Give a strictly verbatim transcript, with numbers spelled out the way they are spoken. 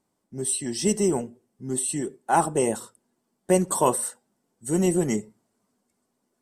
Monsieur Gédéon, Monsieur Harbert, Pencroff, venez, venez